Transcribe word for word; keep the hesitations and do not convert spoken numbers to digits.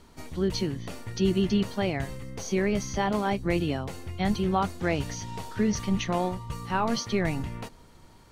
Bluetooth, D V D player, Sirius satellite radio, anti-lock brakes, cruise control, power steering.